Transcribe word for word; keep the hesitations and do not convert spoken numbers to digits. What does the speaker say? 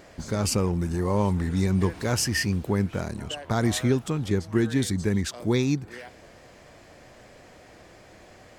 casa donde llevaban viviendo casi cincuenta años. Paris Hilton, Jeff Bridges y Dennis Quaid